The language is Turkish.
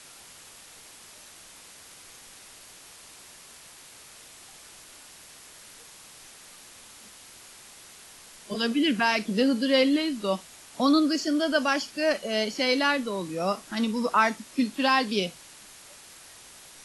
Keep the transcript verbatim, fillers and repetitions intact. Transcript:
Olabilir, belki de Hıdrellez o. Onun dışında da başka e, şeyler de oluyor. Hani bu artık kültürel bir